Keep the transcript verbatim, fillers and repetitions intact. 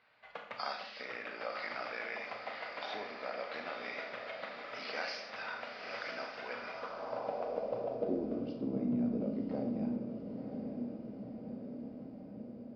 hace lo que no debe, juzga lo que no ve y gasta lo que no puede. Uno es dueño de lo que calla.